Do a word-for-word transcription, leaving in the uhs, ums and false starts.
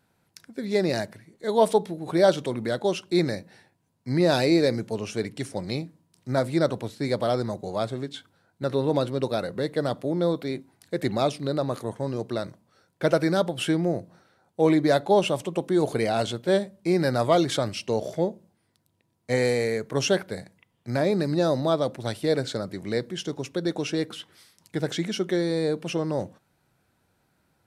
Δεν βγαίνει άκρη. Εγώ αυτό που χρειάζεται ο Ολυμπιακός είναι μια ήρεμη ποδοσφαιρική φωνή, να βγει να τοποθετεί για παράδειγμα ο Κοβάσεβιτς, να τον δω μαζί με τον Καρεμπέ και να πούνε ότι ετοιμάζουν ένα μακροχρόνιο πλάνο. Κατά την άποψή μου, ο Ολυμπιακός αυτό το οποίο χρειάζεται είναι να βάλει σαν στόχο, ε, προσέχτε, να είναι μια ομάδα που θα χαίρεσαι να τη βλέπει στο είκοσι πέντε είκοσι έξι. Και θα εξηγήσω και πώς εννοώ.